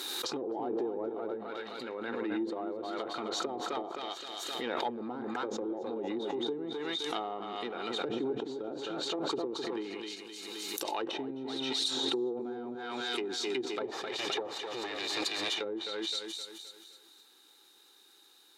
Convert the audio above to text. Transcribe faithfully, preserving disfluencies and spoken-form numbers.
That's not what I do. I, I, don't, I don't, you know, I don't really use iOS for that kind of stuff. But, you know, on the Mac, that's a lot more useful to me. Um, you know, and especially with the search and stuff, because obviously the, the iTunes store now is, is basically just shows.